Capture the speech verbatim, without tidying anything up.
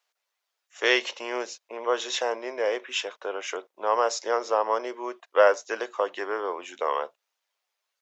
فیک نیوز این واژه چندین دهه پیش اختراع شد. نام اصلی آن زمانی بود و از دل کاگبه به وجود آمد.